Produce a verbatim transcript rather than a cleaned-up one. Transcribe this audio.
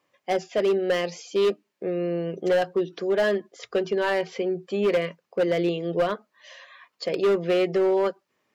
essere immersi mh, nella cultura, continuare a sentire quella lingua. Cioè io vedo